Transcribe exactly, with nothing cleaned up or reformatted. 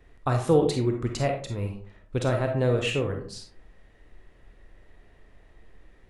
I thought he would protect me, but I had no assurance.